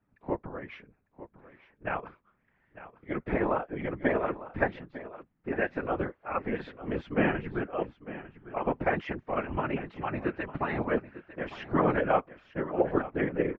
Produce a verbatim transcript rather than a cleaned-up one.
corporation. Corporation. Now, now you're going to pay a lot. You're going to pay a lot of pensions. Yeah, that's another obvious mismanagement of management of a pension fund and money. It's money that they're playing with. They're screwing it up. They're over. They're, they're